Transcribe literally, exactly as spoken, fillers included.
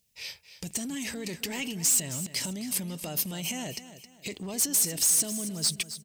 But then I heard a dragging sound coming from above my head. It was as if someone was